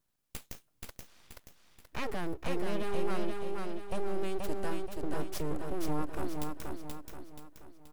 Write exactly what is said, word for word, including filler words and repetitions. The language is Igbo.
Aga m emere nwa m emume ncheta ụbọchị ụmụaka.